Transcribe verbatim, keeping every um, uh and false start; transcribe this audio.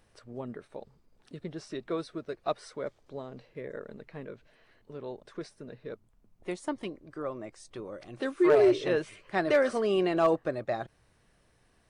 It's wonderful. You can just see it goes with the upswept blonde hair and the kind of little twist in the hip. There's something Girl Next Door and there fresh really is. And kind of there clean is. And open about it.